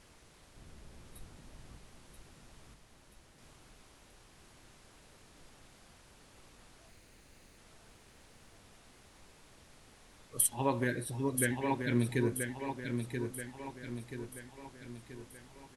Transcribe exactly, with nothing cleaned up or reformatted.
صحابك بي... صحابك بيعملوا اكتر من كده، صحابك اكتر من كده، اكتر من كده، اكتر من كده.